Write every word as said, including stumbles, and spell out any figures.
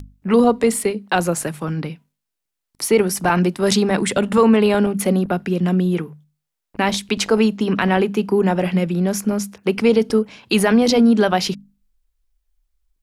Dluhopisy a zase fondy. V Sirus vám vytvoříme už od dvou milionů cenný papír na míru. Náš špičkový tým analytiků navrhne výnosnost, likviditu i zaměření dle vašich